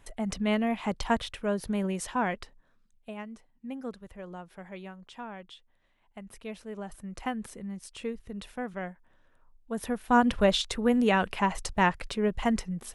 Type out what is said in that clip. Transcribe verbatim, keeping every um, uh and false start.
and manner had touched Rose Maylie's heart, and, mingled with her love for her young charge, and scarcely less intense in its truth and fervour, was her fond wish to win the outcast back to repentance